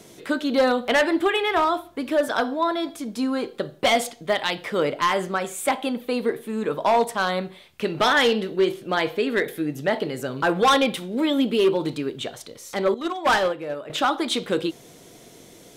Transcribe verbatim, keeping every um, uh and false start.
cookie dough, and I've been putting it off because I wanted to do it the best that I could as my second favorite food of all time, combined with my favorite foods mechanism. I wanted to really be able to do it justice. And a little while ago, a chocolate chip cookie